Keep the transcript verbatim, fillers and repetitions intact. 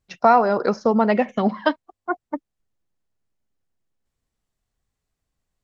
Tipo, ah, eu, eu sou uma negação.